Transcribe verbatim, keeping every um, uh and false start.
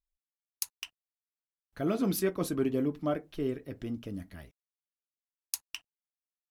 Kalonzo Musyoka osebedo jalup mar ker e piny Kenya kae.